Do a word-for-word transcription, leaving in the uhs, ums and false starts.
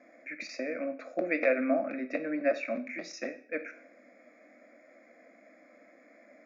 puxé, on trouve également les dénominations puissé et plus.